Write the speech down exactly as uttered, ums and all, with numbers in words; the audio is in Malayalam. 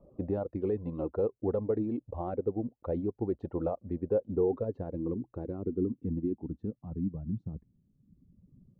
വിദ്യാർത്ഥികളെ, നിങ്ങൾക്ക് ഉടമ്പടിയിൽ ഭാരതവും കയ്യൊപ്പ് വെച്ചിട്ടുള്ള വിവിധ ലോകാചാരങ്ങളും കരാറുകളും എന്നിവയെക്കുറിച്ച് അറിയുവാനും സാധിക്കും.